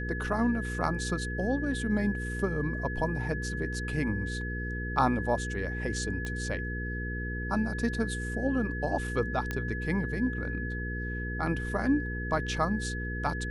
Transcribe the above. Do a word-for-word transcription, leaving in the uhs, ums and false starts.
the crown of France has always remained firm upon the heads of its kings, Anne of Austria hastened to say, and that it has fallen off of that of the King of England. And when, by chance, that